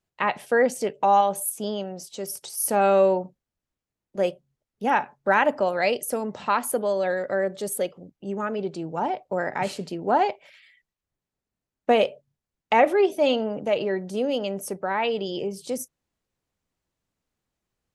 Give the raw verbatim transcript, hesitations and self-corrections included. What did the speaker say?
at first it all seems just so like, yeah, radical, right? So impossible, or, or just like, you want me to do what? Or I should do what? But everything that you're doing in sobriety is just